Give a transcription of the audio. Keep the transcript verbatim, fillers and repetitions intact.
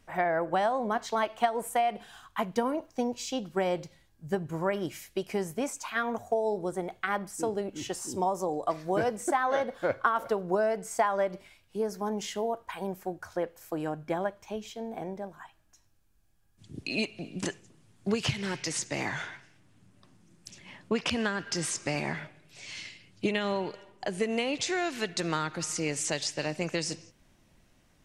her? Well, much like Kel said, I don't think she'd read the brief, because this town hall was an absolute schmozzle of word salad after word salad. Here's one short, painful clip for your delectation and delight. You, the, we cannot despair. We cannot despair. You know, the nature of a democracy is such that I think there's a